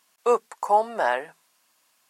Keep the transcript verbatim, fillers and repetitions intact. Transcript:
uppkommer